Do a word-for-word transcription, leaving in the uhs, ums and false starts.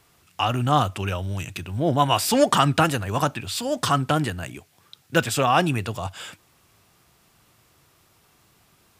あるなと俺は思うんやけども、まあまあそう簡単じゃない、分かってるよ、そう簡単じゃないよ。だってそれはアニメとか